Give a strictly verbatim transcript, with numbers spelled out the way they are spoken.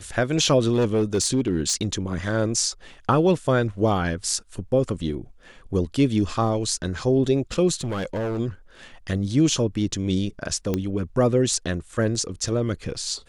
Heaven shall deliver the suitors into my hands. I will find wives for both of you, will give you house and holding close to my own, and you shall be to me as though you were brothers and friends of Telemachus.